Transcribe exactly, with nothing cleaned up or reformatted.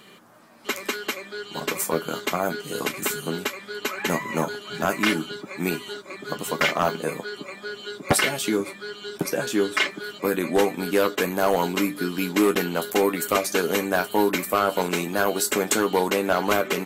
Motherfucker, I'm ill, you feel me? No, no, not you, me. Motherfucker, I'm ill. Pistachios, pistachios. But it woke me up and now I'm legally wielding a forty-five, still in that forty-five only. Now it's twin turbo, then I'm rapping.